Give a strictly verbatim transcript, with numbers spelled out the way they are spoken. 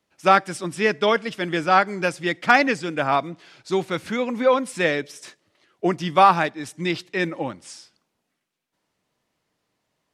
sagt es uns sehr deutlich, wenn wir sagen, dass wir keine Sünde haben, so verführen wir uns selbst und die Wahrheit ist nicht in uns.